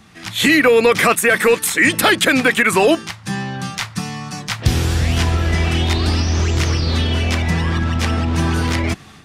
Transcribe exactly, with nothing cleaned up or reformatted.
ヒーローの活躍を追体験できるぞ。